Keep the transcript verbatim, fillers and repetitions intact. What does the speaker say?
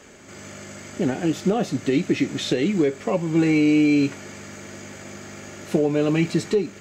You know, and it's nice and deep, as you can see. We're probably four millimeters deep.